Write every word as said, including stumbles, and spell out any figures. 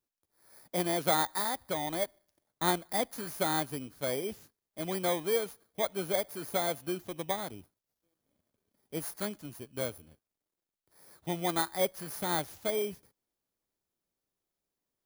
And as I act on it, I'm exercising faith. And we know this, what does exercise do for the body? It strengthens it, doesn't it? When, when I exercise faith,